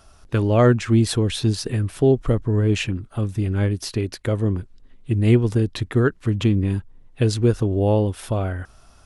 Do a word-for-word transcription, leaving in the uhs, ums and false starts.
The large resources and full preparation of the United States government enabled it to girt Virginia as with a wall of fire.